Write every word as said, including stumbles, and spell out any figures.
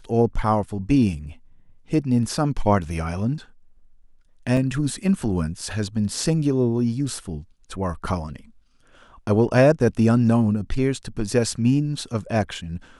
all-powerful being hidden in some part of the island, and whose influence has been singularly useful to our colony. I will add that the unknown appears to possess means of action